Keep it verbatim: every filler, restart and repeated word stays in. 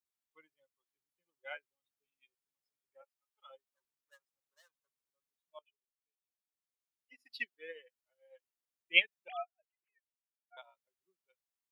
Por exemplo, existem lugares onde tem formação de gases naturais, alguns gases naturais podem ser alucinógenos. E se tiver é, dentro da, da, da gruta,